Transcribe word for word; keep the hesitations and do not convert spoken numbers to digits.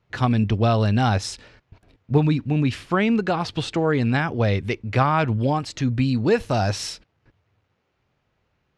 come and dwell in us. When we when we frame the gospel story in that way, that God wants to be with us,